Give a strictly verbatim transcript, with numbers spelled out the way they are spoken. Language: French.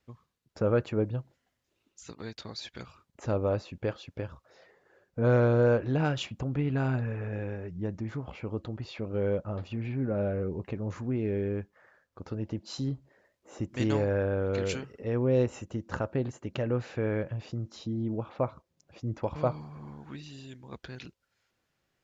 Oh, Ça va, tu vas bien? ça va et toi, super. Ça va, super, super. Euh, là, je suis tombé là, euh, il y a deux jours, je suis retombé sur euh, un vieux jeu là auquel on jouait euh, quand on était petit. Mais C'était, non, quel euh, jeu? eh ouais, c'était, tu te rappelles, c'était Call of euh, Infinity Warfare, Infinite Warfare. Oh oui, je me rappelle.